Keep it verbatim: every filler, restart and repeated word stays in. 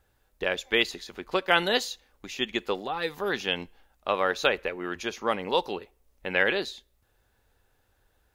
dash basics. If we click on this, we should get the live version of our site that we were just running locally. And there it is.